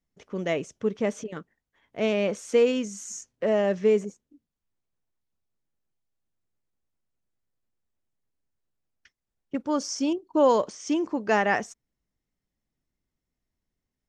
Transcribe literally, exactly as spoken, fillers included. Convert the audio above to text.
com dez, porque assim, ó, é seis eh, vezes. Tipo, cinco, cinco gara...